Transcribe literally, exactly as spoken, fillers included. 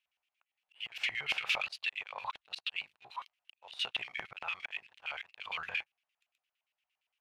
Hierfür verfasste er auch das Drehbuch, außerdem übernahm er eine tragende Rolle.